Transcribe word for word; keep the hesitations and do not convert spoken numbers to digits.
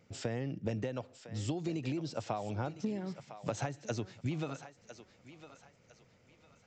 Fällen, wenn der noch so wenig Lebenserfahrung hat, ja. was heißt, also wie,